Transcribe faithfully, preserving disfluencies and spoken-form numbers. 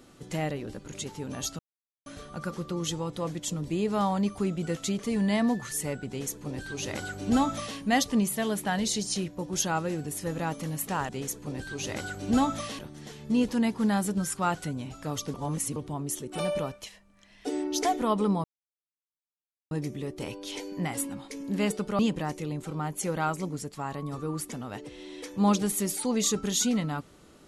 teraju da pročitaju nešto. A kako to u životu obično biva, oni koji bi da čitaju ne mogu sebi da ispune tu želju. No, meštani sela Stanišići pokušavaju da sve vrate na stare i ispune tu želju. No, nije to neko nazadno shvatanje, kao što bi mogli pomisliti, naprotiv. Šta je problem ove biblioteke? Ne znamo. Vest o nije pratila informacije o razlogu zatvaranja ove ustanove. Možda se suviše prašine nakon